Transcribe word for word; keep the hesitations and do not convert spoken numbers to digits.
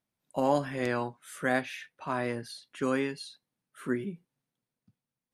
All hail, fresh, pious, joyous, free.